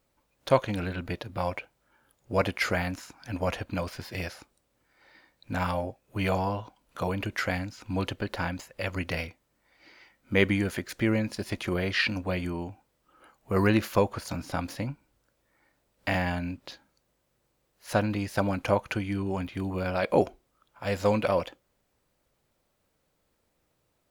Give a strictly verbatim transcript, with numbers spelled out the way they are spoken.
talking a little bit about what a trance and what hypnosis is. Now, we all go into trance multiple times every day. Maybe you have experienced a situation where you were really focused on something and suddenly someone talked to you and you were like, oh, I zoned out.